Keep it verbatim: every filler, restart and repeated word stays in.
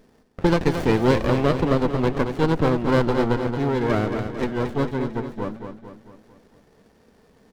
Quella che segue è un'ottima documentazione per un modello governativo iraniano e della sua organizzazione.